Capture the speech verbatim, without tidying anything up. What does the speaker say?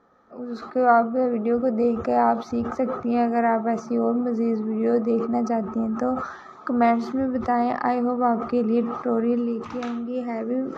उसको आप वीडियो को देखकर आप सीख सकती हैं। अगर आप ऐसी और मज़ीद वीडियो देखना चाहती हैं तो कमेंट्स में बताएं। आई होप आपके लिए ट्यूटोरियल लेके आएंगे हैवी